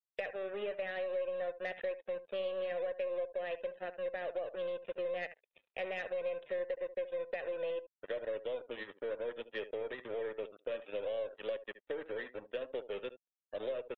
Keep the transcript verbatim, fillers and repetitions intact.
that we're reevaluating those metrics and seeing, you know, what they look like and talking about what we need to do next. And that went into the decisions that we made. The governor has also used her emergency authority to order the suspension of all elective surgeries and dental visits unless